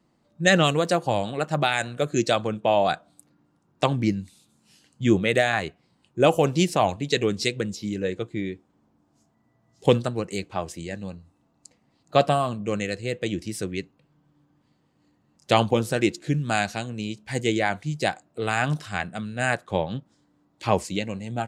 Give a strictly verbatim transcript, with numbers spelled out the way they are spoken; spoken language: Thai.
แน่นอนว่าเจ้าของรัฐบาลก็คือจอมพลป.อ่ะต้องบินอยู่ไม่ได้แล้วคนที่สองที่จะโดนเช็คบัญชีเลยก็คือพลตำรวจเอกเผ่าศรีอานนท์ก็ต้องโดนในประเทศไปอยู่ที่สวิตจอมพลสฤษดิ์ขึ้นมาครั้งนี้พยายามที่จะล้างฐานอำนาจของเผ่าศรีอานนท์ให้มาก